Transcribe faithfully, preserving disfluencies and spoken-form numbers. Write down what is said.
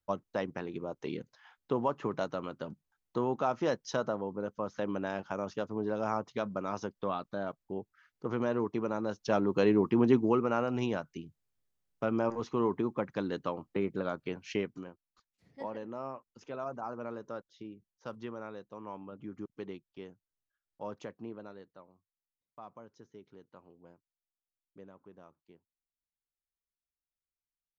बहुत टाइम पहले की बात है ये। तो बहुत छोटा था मैं तब। तो वो काफी अच्छा था, वो मैंने फर्स्ट टाइम बनाया खाना। उसके बाद फिर मुझे लगा हाँ ठीक है, आप बना सकते हो, आता है आपको। तो फिर मैं रोटी बनाना चालू करी। रोटी मुझे गोल बनाना नहीं आती, पर मैं उसको रोटी को कट कर लेता हूँ प्लेट लगा के शेप में। और है ना, उसके अलावा दाल बना लेता हूँ, अच्छी सब्जी बना लेता हूँ नॉर्मल यूट्यूब पे देख के, और चटनी बना लेता हूँ, पापड़ अच्छे सेक लेता हूँ मैं बिना कोई दाग के।